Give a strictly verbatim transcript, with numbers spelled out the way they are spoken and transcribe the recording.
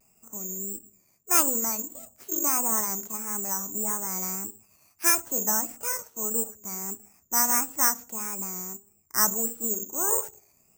کنید، ولی من هیچی ندارم که همراه بیاورم. هر چه داشتم فروختم و مصرف کردم. ابوسیر گفت